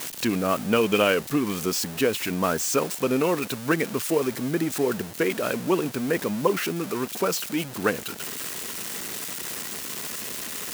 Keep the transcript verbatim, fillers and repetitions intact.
do not know that I approve of the suggestion myself, but in order to bring it before the committee for debate, I am willing to make a motion that the request be granted.